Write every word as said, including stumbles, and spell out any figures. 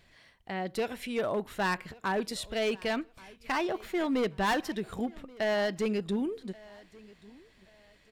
Uh, durf je je ook vaker uit te spreken. Ga je ook veel meer buiten de groep uh, dingen doen.